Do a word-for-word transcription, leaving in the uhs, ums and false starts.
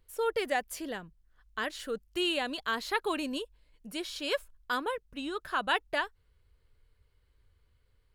চটে যাচ্ছিলাম আর সত্যিই আমি আশা করিনি যে শেফ আমার প্রিয় খাবারটা